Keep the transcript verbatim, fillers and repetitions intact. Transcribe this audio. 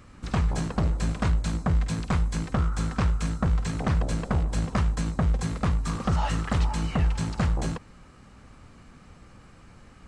Folgt mir.